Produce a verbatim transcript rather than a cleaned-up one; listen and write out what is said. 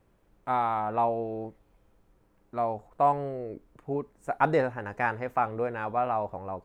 อ่าเราเราต้องพูดอัปเดตสถานการณ์ให้ฟังด้วยนะว่าเราของเรา